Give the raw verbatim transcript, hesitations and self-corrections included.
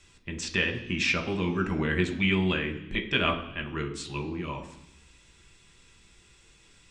Instead, he shuffled over to where his wheel lay, picked it up, and rode slowly off.